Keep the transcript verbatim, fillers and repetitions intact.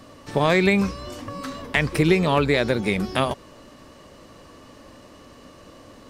spoiling and killing all the other game. Uh,